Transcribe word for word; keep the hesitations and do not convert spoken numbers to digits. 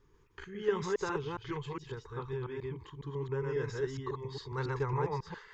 Puis un stage, puis ensuite il a travaillé avec nous tout au long de l'année à S A I comme son alternance.